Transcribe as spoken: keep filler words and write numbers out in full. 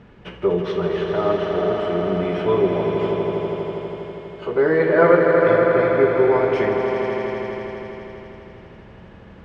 Build snakes castles, even these little ones. So there you have it, and thank you for watching.